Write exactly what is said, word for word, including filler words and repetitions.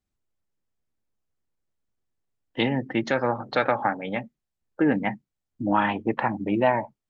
Thế thì cho tao cho tao hỏi mày nhé. Tức là nhé, ngoài cái thằng đấy ra